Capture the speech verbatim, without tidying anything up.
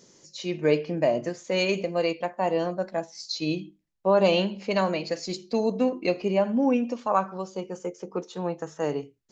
assisti Breaking Bad. Eu sei, demorei pra caramba pra assistir, porém, finalmente assisti tudo. Eu queria muito falar com você, que eu sei que você curte muito a série.